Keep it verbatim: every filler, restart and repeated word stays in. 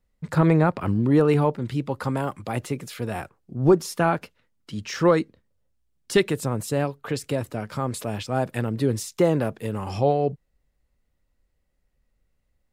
coming up. I'm really hoping people come out and buy tickets for that. Woodstock, Detroit, tickets on sale, chrisgeth.com slash live. And I'm doing stand-up in a whole